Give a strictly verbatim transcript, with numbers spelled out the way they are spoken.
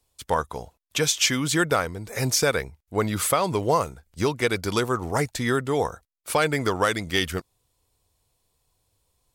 Sparkle. Just choose your diamond and setting. When you've found the one, you'll get it delivered right to your door. Finding the right engagement